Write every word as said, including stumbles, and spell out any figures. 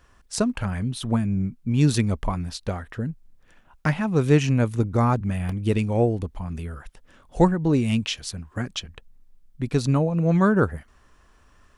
Sometimes, when musing upon this doctrine, I have a vision of the God-man getting old upon the earth, horribly anxious and wretched, because no one will murder him.